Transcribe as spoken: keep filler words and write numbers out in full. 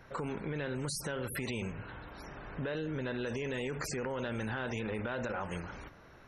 من المستغفرين بل من الذين يكثرون من هذه العبادة العظيمة.